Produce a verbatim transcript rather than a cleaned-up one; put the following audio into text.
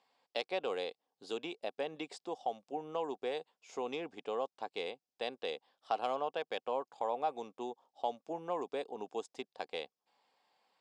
একেদৰে যদি এপেণ্ডিক্সটো সম্পূৰ্ণৰূপে শ্ৰোণীৰ ভিতৰত থাকে তেন্তে সাধাৰণতে পেটৰ ঠৰঙা গুণটো সম্পূৰ্ণৰূপে অনুপস্থিত থাকে।